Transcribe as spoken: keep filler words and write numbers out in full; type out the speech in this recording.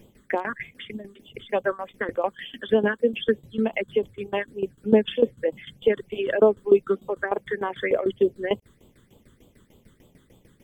musimy mieć świadomość tego, że na tym wszystkim cierpimy my wszyscy. Cierpi rozwój gospodarczy naszej ojczyzny,